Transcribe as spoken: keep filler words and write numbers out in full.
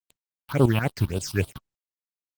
how to react to this if